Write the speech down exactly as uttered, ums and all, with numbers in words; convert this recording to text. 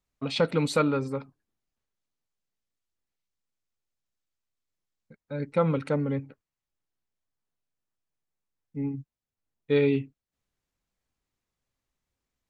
على شكل مثلث ده. آه، كمل كمل انت. مم. ايه؟